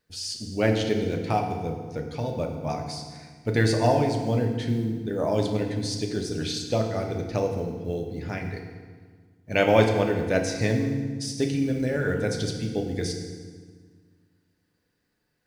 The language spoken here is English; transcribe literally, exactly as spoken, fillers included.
wedged into the top of the, the call button box, but there's always one or two, there are always one or two stickers that are stuck onto the telephone pole behind it. And I've always wondered if that's him sticking them there, or if that's just people because